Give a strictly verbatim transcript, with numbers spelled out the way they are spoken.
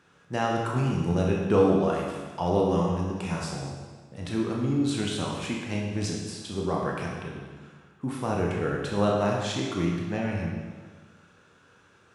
Now the queen led a dull life, all alone in the castle, and to amuse herself she paid visits to the robber captain, who flattered her till at last she agreed to marry him.